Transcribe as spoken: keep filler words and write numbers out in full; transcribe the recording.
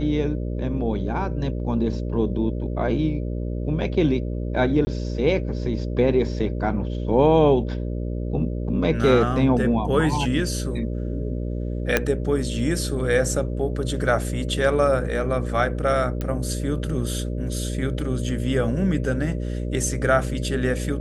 aí ele é molhado, né? Quando esse produto, aí como é que ele, aí ele seca? Você espera ele secar no sol? Como, como é que é? Tem Não, alguma depois marca? disso, é depois disso, essa polpa de grafite ela, ela vai para para uns filtros, uns filtros de via úmida, né? Esse grafite ele é filtrado